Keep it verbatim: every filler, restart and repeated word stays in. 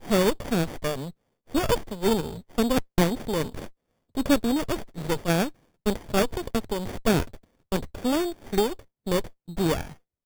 Harry Carsten, hier ist Juni von der eins Linz. Die Kabine ist sicher und freut sich auf den Start und coolen Flug mit dir.